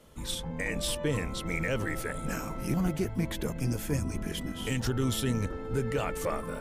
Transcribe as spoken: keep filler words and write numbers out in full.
And spins mean everything. Now, you want to get mixed up in the family business. Introducing The Godfather